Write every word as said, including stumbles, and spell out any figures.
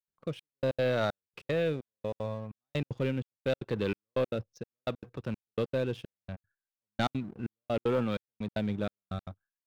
או שזה ההרכב, או מה היינו יכולים לשפר כדי לא לאבד פה את הנקודות האלה שאומנם לא עלו לנו יותר מדי בגלל